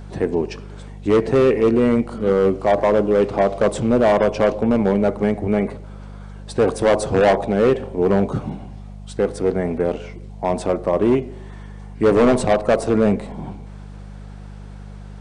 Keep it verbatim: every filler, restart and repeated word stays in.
թե ոչ։ Եթե ելի ենք կատարելու այդ հատկացումները, առաջարկում եմ, օրինակ մենք ունենք ստեղծված հողակներ, որոնք ստեղծվել են դեռ անցյալ տարի, եւ որոնց հատկացրել ենք